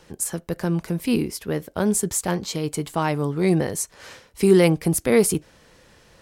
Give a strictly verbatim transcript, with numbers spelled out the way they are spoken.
have become confused with unsubstantiated viral rumours, fueling conspiracy.